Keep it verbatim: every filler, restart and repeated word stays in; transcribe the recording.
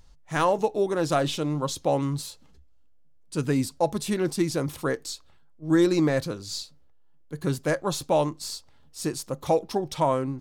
how the organization responds to these opportunities and threats really matters, because that response sets the cultural tone